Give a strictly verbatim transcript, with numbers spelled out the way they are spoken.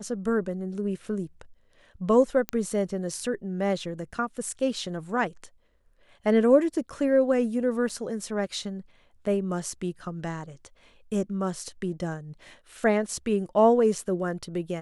of Bourbon and Louis Philippe. Both represent in a certain measure the confiscation of right, and in order to clear away universal insurrection, they must be combated. It must be done, France being always the one to begin.